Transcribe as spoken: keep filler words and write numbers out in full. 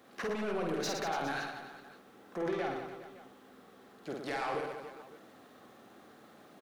พรุ่งนี้เป็นวันหยุดราชการนะรู้หรือยังหยุดยาวเลย